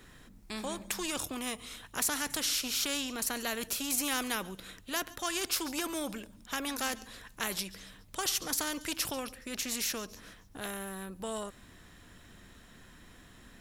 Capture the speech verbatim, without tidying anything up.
خب توی خونه اصلا حتی شیشه‌ای مثلا لبه تیزی هم نبود، لب پایه چوبی مبل، همینقدر عجیب. پاش مثلا پیچ خورد، یه چیزی شد، با